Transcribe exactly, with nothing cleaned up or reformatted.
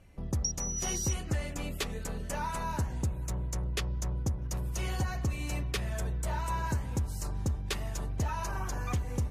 This shit made me feel alive. I feel like we in paradise, paradise.